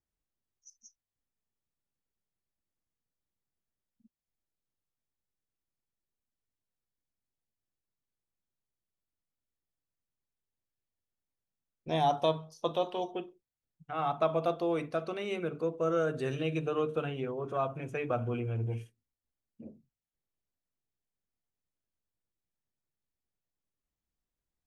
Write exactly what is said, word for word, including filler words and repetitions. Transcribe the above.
नहीं आता पता तो कुछ। हाँ आता पता तो इतना तो नहीं है मेरे को, पर झेलने की जरूरत तो नहीं है, वो तो आपने सही बात बोली मेरे को।